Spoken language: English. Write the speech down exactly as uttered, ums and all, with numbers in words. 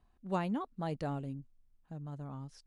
"Why not, my darling?" her mother asked.